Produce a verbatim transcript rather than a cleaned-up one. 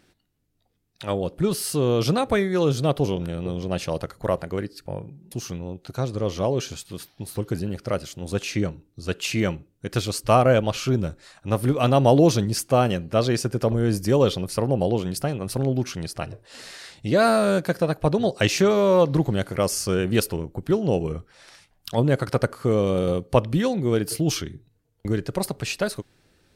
Вот. Плюс жена появилась, жена тоже мне уже начала так аккуратно говорить, типа, слушай, ну ты каждый раз жалуешься, что ну, столько денег тратишь, ну зачем, зачем? Это же старая машина, она, в... она моложе не станет, даже если ты там ее сделаешь, она все равно моложе не станет, она все равно лучше не станет. Я как-то так подумал, а еще друг у меня как раз Весту купил новую, он меня как-то так подбил, говорит, слушай, говорит, ты просто посчитай, сколько